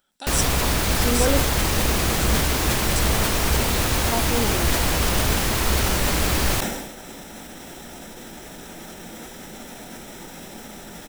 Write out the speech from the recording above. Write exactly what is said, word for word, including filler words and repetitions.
That's symbolic.